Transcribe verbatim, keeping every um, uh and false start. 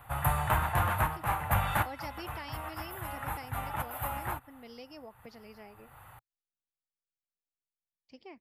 और जब भी टाइम मिले ना, जब भी टाइम मिले कॉल करना ना, अपन मिल लेंगे, वॉक पे चले जाएंगे, ठीक है।